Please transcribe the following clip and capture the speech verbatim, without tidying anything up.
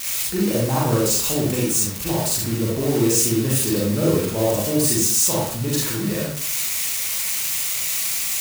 Be elaborate toll gates and plots to be laboriously lifted and lowered while the horses stopped mid-career.